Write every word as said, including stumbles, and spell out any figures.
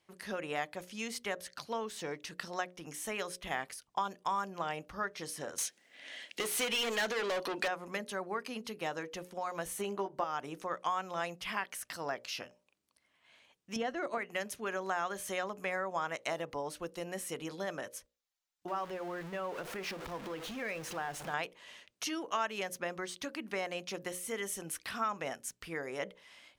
Kodiak a few steps closer to collecting sales tax on online purchases. The city and other local governments are working together to form a single body for online tax collection. The other ordinance would allow the sale of marijuana edibles within the city limits. While there were no official public hearings last night, two audience members took advantage of the citizens' comments period